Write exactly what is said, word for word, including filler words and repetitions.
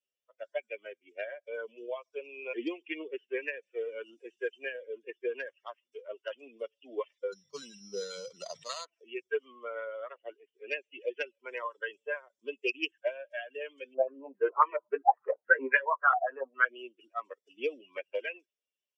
تقدم بها مواطن يمكن استئناف الاستثناء الاستئناف حسب القانون مفتوح كل الاطراف. يتم رفع الاستئناف في اجل ثمانية وأربعين ساعه من تاريخ اعلام المعنيين بالامر بالاحكام. فاذا وقع اعلام المعنيين بالامر اليوم مثلا